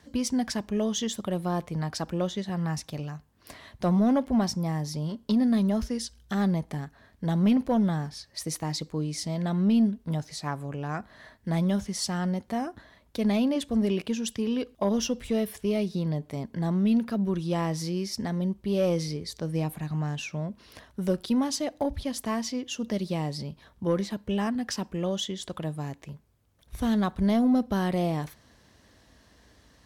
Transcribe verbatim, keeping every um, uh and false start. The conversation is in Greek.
Επίσης να ξαπλώσεις στο κρεβάτι, να ξαπλώσεις ανάσκελα. Το μόνο που μας νοιάζει είναι να νιώθεις άνετα, να μην πονάς στη στάση που είσαι, να μην νιώθεις άβολα, να νιώθεις άνετα και να είναι η σπονδυλική σου στήλη όσο πιο ευθεία γίνεται. Να μην καμπουριάζεις, να μην πιέζεις το διάφραγμά σου. Δοκίμασε όποια στάση σου ταιριάζει. Μπορείς απλά να ξαπλώσεις στο κρεβάτι. Θα αναπνέουμε παρέα.